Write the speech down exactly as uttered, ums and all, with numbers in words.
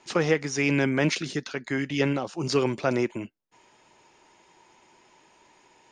unvorhergesehene menschliche Tragödien auf unserem Planeten.